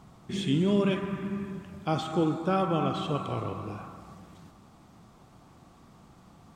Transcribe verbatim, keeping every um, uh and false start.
Il Signore ascoltava la sua parola.